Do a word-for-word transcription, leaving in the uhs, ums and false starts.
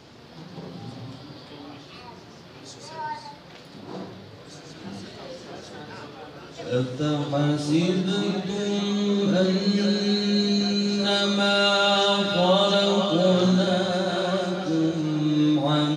أفحسبتم أنما